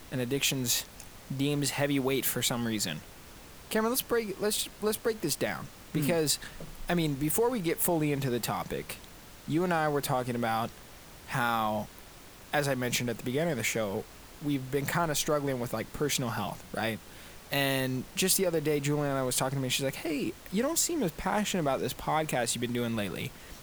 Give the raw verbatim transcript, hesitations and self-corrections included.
and addictions deems heavyweight for some reason. Cameron, let's break let's let's break this down because, mm. I mean, before we get fully into the topic, you and I were talking about how, as I mentioned at the beginning of the show, we've been kind of struggling with like personal health, right? And just the other day, Juliana was talking to me. She's like, "Hey, you don't seem as passionate about this podcast you've been doing lately."